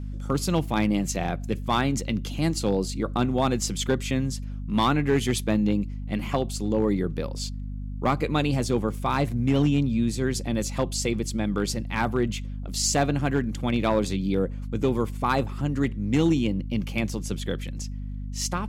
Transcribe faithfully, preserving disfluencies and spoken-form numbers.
personal finance app that finds and cancels your unwanted subscriptions, monitors your spending, and helps lower your bills. Rocket Money has over five million users and has helped save its members an average of seven hundred twenty dollars a year with over five hundred million in canceled subscriptions. Stop